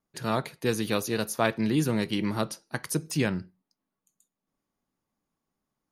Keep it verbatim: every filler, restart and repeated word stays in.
Antrag, der sich aus Ihrer zweiten Lesung ergeben hat, akzeptieren.